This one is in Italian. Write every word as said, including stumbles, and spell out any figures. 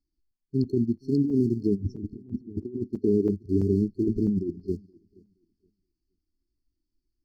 In condizioni di emergenza, il transformatore poteva controllare anche le bramboggio.